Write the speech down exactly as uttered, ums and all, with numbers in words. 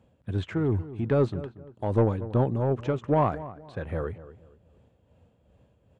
"It is true, he doesn't, although I don't know just why," said Harry.